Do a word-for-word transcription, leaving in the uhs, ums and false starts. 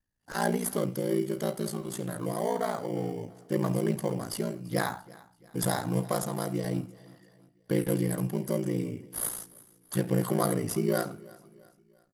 Ah, listo, entonces yo trato de solucionarlo ahora o te mando la información, ya. O sea, no pasa más de ahí. Pero llegar a un punto donde se pone como agresiva,